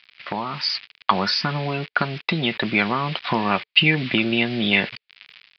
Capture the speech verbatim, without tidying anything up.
For us, our sun will continue to be around for a few billion years.